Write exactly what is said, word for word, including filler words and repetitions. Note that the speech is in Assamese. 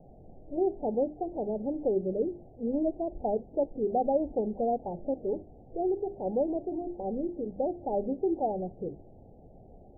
এই সমস্যা সমাধান কৰিবলৈ মোৰ এটা ফাইভ ষ্টাৰ কেইবাবাৰো ফোন কৰাৰ পাছতো তেওঁলোকে সময়মতে মোৰ পানীৰ ফিল্টাৰ ছাৰ্ভিচিং কৰা নাছিল।